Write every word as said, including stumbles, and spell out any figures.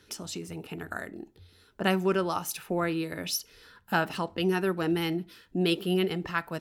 until she's in kindergarten. But I would have lost four years of helping other women, making an impact with